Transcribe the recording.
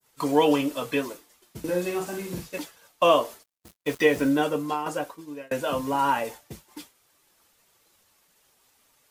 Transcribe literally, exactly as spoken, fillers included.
growing ability. Is there anything else I need to say? Oh, if there's another Mazaku that is alive,